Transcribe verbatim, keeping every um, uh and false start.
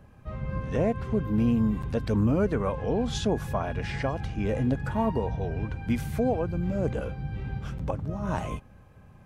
That would mean that the murderer also fired a shot here in the cargo hold before the murder. But why?